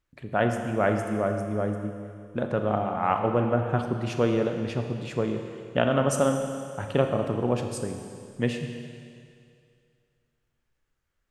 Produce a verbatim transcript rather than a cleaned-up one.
فكرة عايز دي وعايز دي وعايز دي وعايز دي. لا طب عقبال ما هاخد دي شويه، لا مش هاخد دي شويه. يعني انا مثلا احكي لك على تجربه شخصيه. ماشي.